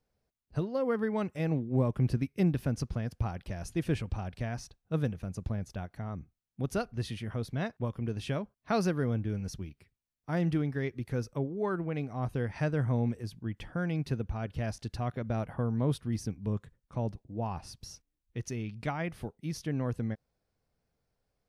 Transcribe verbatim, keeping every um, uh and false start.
Hello, everyone, and welcome to the In Defense of Plants podcast, the official podcast of in defense of plants dot com. What's up? This is your host, Matt. Welcome to the show. How's everyone doing this week? I am doing great because award-winning author Heather Holm is returning to the podcast to talk about her most recent book called Wasps. It's a guide for Eastern North America.